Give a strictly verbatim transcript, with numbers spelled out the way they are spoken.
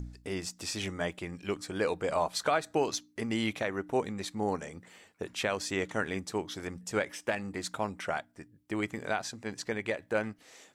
his decision-making looked a little bit off. Sky Sports in the U K reporting this morning that Chelsea are currently in talks with him to extend his contract. Do we think that that's something that's going to get done